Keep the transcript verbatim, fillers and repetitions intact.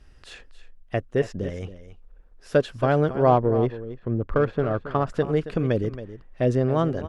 At this day, such violent robberies from the person are constantly committed as in London.